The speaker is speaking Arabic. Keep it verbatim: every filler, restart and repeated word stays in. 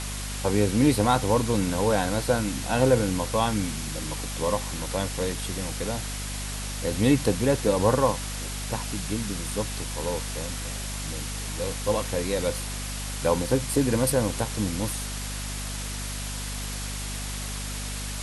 طب يا زميلي، سمعت برضو ان هو يعني مثلا اغلب المطاعم لما كنت بروح مطاعم فرايد تشيكن وكده، يا زميلي التتبيله بتبقى بره تحت الجلد بالظبط وخلاص، فاهم يعني؟ ده طبقه خارجيه بس. لو مسكت صدر مثلا وفتحته من النص